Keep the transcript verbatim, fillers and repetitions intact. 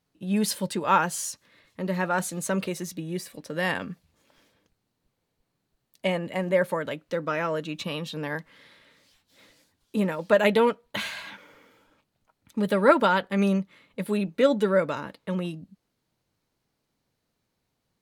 useful to us and to have us in some cases be useful to them. And and therefore, like, their biology changed and their, you know, but I don't, with a robot, I mean, if we build the robot and we